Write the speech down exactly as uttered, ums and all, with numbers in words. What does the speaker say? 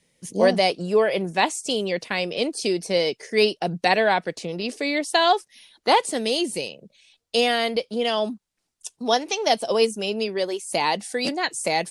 yeah. or that you're investing your time into to create a better opportunity for yourself, that's amazing. And, you know, one thing that's always made me really sad for you, not sad